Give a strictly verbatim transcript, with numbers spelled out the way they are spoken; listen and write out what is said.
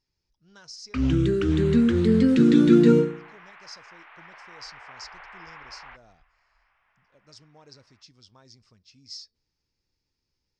Nasceu. Como é que essa foi, como é que foi essa infância? O que é que tu lembra assim da, das memórias afetivas mais infantis?